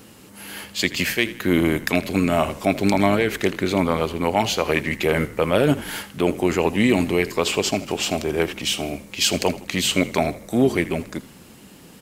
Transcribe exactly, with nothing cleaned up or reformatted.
Ce qui fait que quand on, a, quand on en enlève quelques-uns dans la zone orange, ça réduit quand même pas mal. Donc aujourd'hui, on doit être à soixante pour cent d'élèves qui sont, qui, sont en, qui sont en cours et donc